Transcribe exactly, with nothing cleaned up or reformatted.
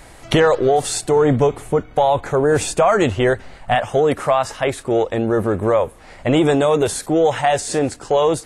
Garrett Wolf's storybook football career started here at Holy Cross High School in River Grove. And even though the school has since closed,